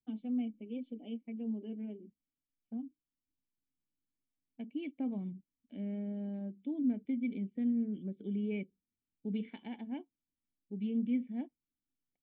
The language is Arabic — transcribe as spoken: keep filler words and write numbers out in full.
عشان ما يتجهش لأي حاجة مضرة ليه. صح؟ أكيد طبعا. آه، طول ما بتدي الإنسان مسؤوليات وبيحققها وبينجزها،